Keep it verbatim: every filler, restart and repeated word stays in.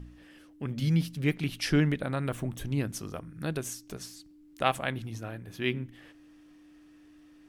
und die nicht wirklich schön miteinander funktionieren zusammen. Ne? Das, das darf eigentlich nicht sein. Deswegen